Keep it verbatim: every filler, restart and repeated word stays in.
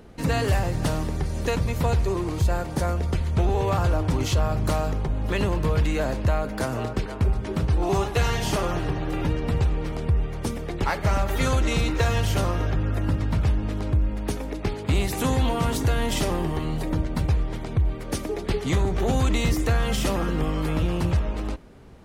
The light now, take me for to Shaka. Oh, ala pushaka, me nobody attack. Oh, tension, I can feel the tension. It's too much tension. You put this tension on me.